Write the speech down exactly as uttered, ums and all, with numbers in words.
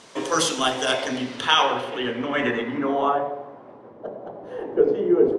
A person like that can be powerfully anointed, and you know why? Because he who is